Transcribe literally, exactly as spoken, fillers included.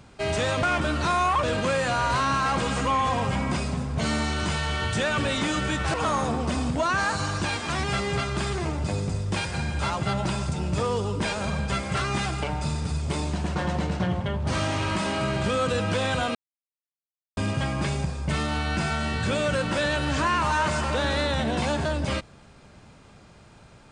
Tell me the way I was wrong. Tell me you become what? I want to know now. Could it been a Could it been how I stand?